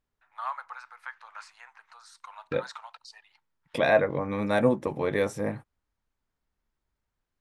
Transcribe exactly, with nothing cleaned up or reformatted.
No, me parece perfecto. La siguiente, entonces, con otra Cla- vez con otra serie. Claro, con un Naruto podría ser.